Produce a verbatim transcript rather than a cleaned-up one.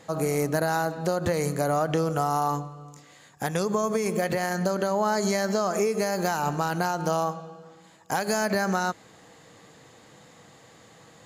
Okay, that do take a do no. Anubobi gatan do the wa yedo igaga manado. Agadama.